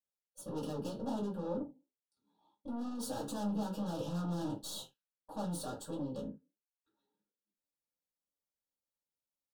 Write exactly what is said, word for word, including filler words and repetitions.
So we go get the baby pool, and then we start trying to calculate how much cornstarch we needed.